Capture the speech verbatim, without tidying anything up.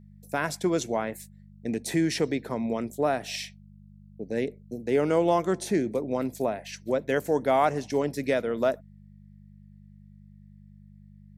fast to his wife, and the two shall become one flesh. So they, they are no longer two, but one flesh. What therefore God has joined together, let